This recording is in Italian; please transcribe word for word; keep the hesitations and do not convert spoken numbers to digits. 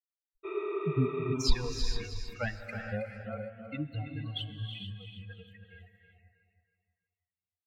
I deliziosi Frank e Bernard indagano sul motivo di pedofilia.